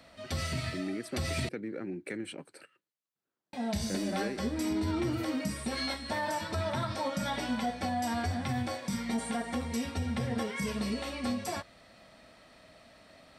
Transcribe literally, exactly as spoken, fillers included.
إن جسمك في الشتا بيبقى منكمش أكتر، فاهم إزاي؟